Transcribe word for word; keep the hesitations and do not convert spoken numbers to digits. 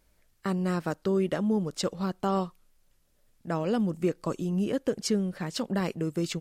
Anna và tôi đã mua một chậu hoa to. Đó là một việc có ý nghĩa tượng trưng khá trọng đại đối với chúng